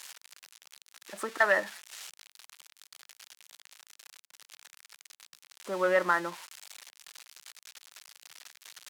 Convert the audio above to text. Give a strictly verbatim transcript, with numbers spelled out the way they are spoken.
La fuiste a ver. Te vuelve hermano.